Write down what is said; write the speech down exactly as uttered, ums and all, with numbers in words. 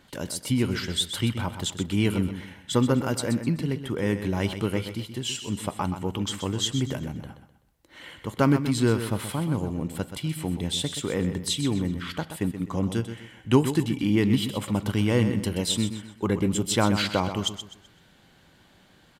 als tierisches, triebhaftes Begehren, sondern als ein intellektuell gleichberechtigtes und verantwortungsvolles Miteinander. Doch damit diese Verfeinerung und Vertiefung der sexuellen Beziehungen stattfinden konnte, durfte die Ehe nicht auf materiellen Interessen oder dem sozialen Status